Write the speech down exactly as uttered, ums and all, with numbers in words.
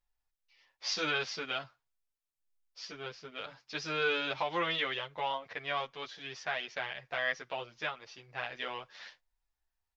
是的，是的，是的，是的，就是好不容易有阳光，肯定要多出去晒一晒，大概是抱着这样的心态就。